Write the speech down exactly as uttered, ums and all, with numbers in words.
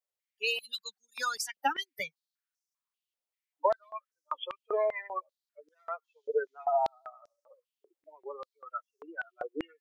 ¿Qué es lo que ocurrió exactamente? Bueno, nosotros allá sobre la, no me acuerdo qué hora sería, a las diez